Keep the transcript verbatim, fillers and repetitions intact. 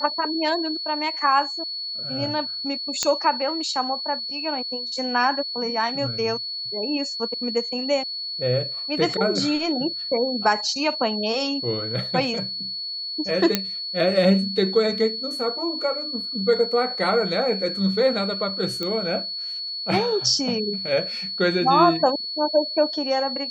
tava caminhando, indo pra minha casa. A menina é. me puxou o cabelo, me chamou pra briga, eu não entendi nada. Eu falei, ai, meu é. Deus, é isso, vou ter que me defender. É, me defendi, caso... nem sei, bati, apanhei, foi, né? Foi isso. É, tem, é, é, tem coisa que a gente não sabe, o cara não, não pega a tua cara, né? Tu não fez nada pra pessoa, né? Gente, é, coisa nossa, de... a última coisa que eu queria era brigar.